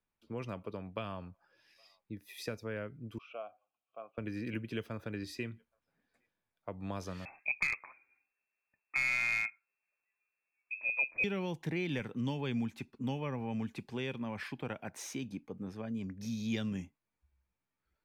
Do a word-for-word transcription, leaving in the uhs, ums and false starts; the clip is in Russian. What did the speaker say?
можно, а потом бам, и вся твоя душа Fantasy, любителя Final Fantasy семь обмазана. Трейлер новой мульти... нового мультиплеерного шутера от Sega под названием «Гиены».